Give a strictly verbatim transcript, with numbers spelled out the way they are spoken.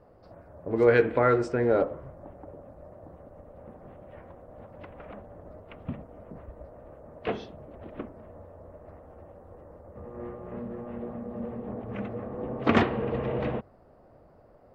I'm going to go ahead and fire this thing up.